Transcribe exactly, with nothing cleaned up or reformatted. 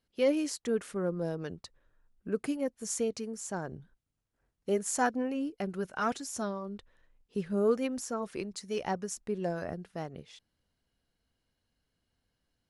Here he stood for a moment, looking at the setting sun. Then suddenly, and without a sound, he hurled himself into the abyss below and vanished.